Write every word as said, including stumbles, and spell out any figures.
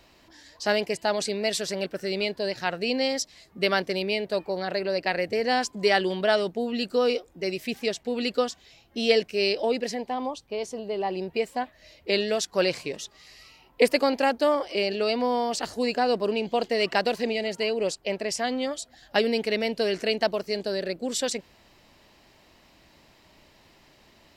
Saben que estamos inmersos en el procedimiento de jardines, de mantenimiento con arreglo de carreteras, de alumbrado público, de edificios públicos y el que hoy presentamos, que es el de la limpieza en los colegios. Este contrato eh, lo hemos adjudicado por un importe de catorce millones de euros en tres años, hay un incremento del treinta por ciento de recursos.